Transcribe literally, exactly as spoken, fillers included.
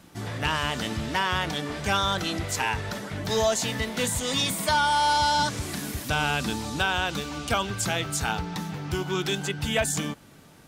나는 나는 견인차 무엇이든 들 수 있어. 나는 나는 경찰차 누구든지 피할 수.